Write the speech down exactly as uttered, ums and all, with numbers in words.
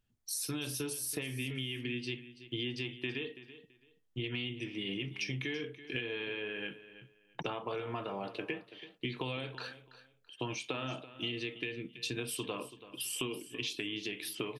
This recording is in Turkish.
Sınırsız sevdiğim yiyebilecek yiyecekleri yemeyi dileyeyim. Çünkü eee, daha barınma da var tabii. İlk olarak sonuçta yiyeceklerin içinde su da su işte yiyecek su.